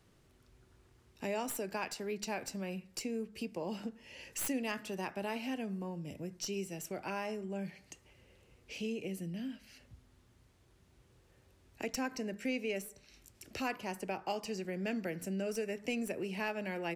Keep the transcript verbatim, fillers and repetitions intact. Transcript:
I also got to reach out to my two people soon after that, but I had a moment with Jesus where I learned He is enough. I talked in the previous podcast about altars of remembrance, and those are the things that we have in our life